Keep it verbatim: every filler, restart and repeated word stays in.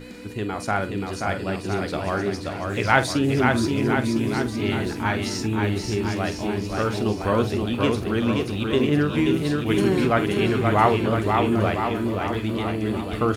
with him outside of him outside like him as an artist. Because I've seen him, I've seen, I've seen, I've seen, and I've seen his like own personal growth, and he gets really deep in interviews, which would be like the interview I would love to do, like really getting really personal.